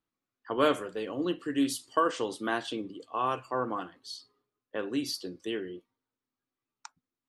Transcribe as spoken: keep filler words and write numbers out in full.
However, they only produce partials matching the odd harmonics, at least in theory.